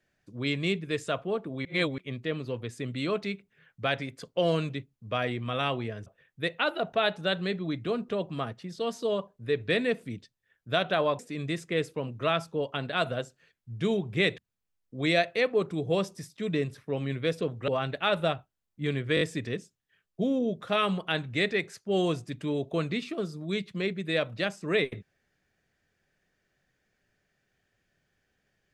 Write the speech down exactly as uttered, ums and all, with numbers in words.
We need the support we in terms of a symbiotic, but it's owned by Malawians. The other part that maybe we don't talk much is also the benefit that our, in this case from Glasgow and others, do get. We are able to host students from University of Glasgow and other universities who come and get exposed to conditions which maybe they have just read